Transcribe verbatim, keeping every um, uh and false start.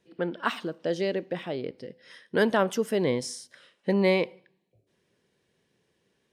من أحلى التجارب بحياتي إنه أنت عم تشوفي ناس هن